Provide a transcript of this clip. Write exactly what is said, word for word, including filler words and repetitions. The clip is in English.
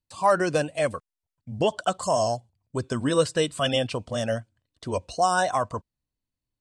harder than ever. Book a call with the Real Estate Financial Planner to apply our proposal